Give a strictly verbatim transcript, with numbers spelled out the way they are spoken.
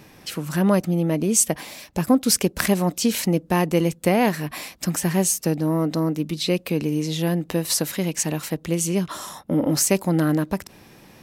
Il faut vraiment être minimaliste. Par contre, tout ce qui est préventif n'est pas délétère. Tant que ça reste dans, dans des budgets que les jeunes peuvent s'offrir et que ça leur fait plaisir, on, on sait qu'on a un impact.